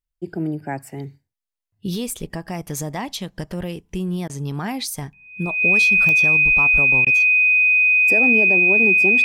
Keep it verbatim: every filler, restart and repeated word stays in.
и коммуникация. Есть ли какая-то задача, которой ты не занимаешься, но очень хотела бы попробовать? В целом я довольна тем,